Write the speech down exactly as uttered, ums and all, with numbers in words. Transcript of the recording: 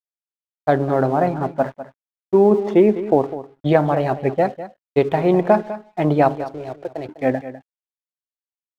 Third node हमारा यहाँ पर टू थ्री फोर, ये हमारा यहाँ पर क्या डेटा है इनका, एंड ये आपस में यहाँ पर कनेक्टेड है।